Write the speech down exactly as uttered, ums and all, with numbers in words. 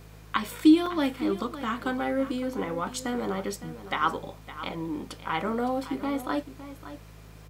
I feel like I look back on my reviews and I watch them and I just babble, and I don't know if you guys like